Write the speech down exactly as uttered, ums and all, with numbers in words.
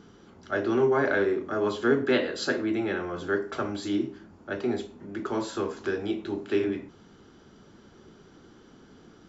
I don't know why I, I was very bad at sight reading and I was very clumsy. I think it's because of the need to play with